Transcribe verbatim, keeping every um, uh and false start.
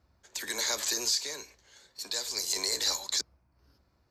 They're going to have thin skin. And definitely you need help.